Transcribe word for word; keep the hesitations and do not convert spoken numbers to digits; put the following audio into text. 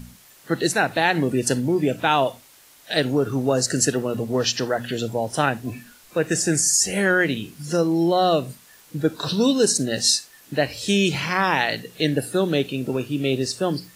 it's not a bad movie. It's a movie about Ed Wood, who was considered one of the worst directors of all time. But the sincerity, the love, the cluelessness that he had in the filmmaking, the way he made his films,